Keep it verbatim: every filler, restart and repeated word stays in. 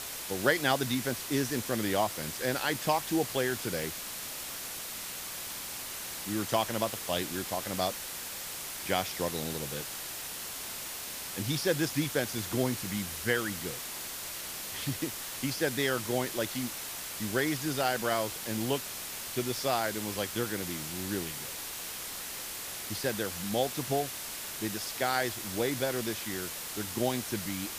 But right now, the defense is in front of the offense. And I talked to a player today. We were talking about the fight. We were talking about Josh struggling a little bit. And he said this defense is going to be very good. He said they are going, like he, he raised his eyebrows and looked to the side and was like, they're going to be really good. He said they're multiple. They disguise way better this year. They're going to be